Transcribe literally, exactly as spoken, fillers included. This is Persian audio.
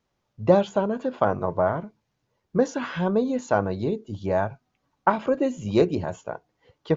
در صنعت فناور مثل همه صنایع دیگر افراد زیادی هستند که